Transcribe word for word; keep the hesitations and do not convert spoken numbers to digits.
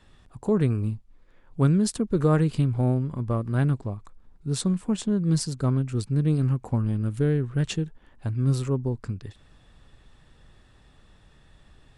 Accordingly, when Mister Peggotty came home about nine o'clock, this unfortunate Missus Gummidge was knitting in her corner in a very wretched and miserable condition.